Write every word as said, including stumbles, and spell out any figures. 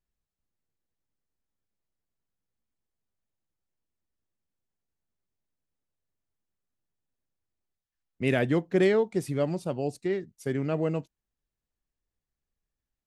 Mira, yo creo que si vamos a bosque sería una buena opción